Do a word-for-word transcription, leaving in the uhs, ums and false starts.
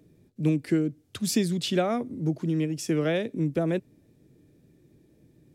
Donc, euh, tous ces outils-là, beaucoup numériques, c'est vrai, nous permettent